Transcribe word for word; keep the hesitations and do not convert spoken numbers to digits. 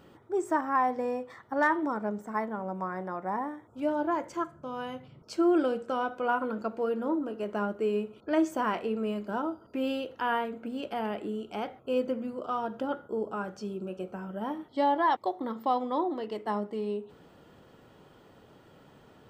Bisa hai le alang mò rầm sai nòng là mòi nào ra do ra chắc tôi chú lùi tôi plong nòng cặp bôi nốt mấy cái tàu thì lấy xài email có b i b r e at a w r dot org mấy cái tàu ra do ra cúc nòng phong nốt mấy cái tàu thì